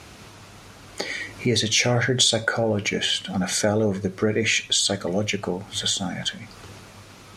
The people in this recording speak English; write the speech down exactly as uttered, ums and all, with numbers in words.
He is a chartered psychologist and a fellow of the British Psychological Society.